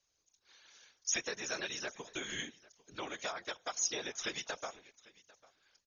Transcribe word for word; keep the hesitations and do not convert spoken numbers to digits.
C'étaient des analyses à courte vue, dont le caractère partiel est très vite apparu.